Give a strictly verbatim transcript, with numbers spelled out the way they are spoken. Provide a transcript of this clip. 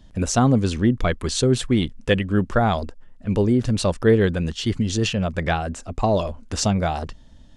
and the sound of his reed pipe was so sweet that he grew proud and believed himself greater than the chief musician of the gods, Apollo, the sun god.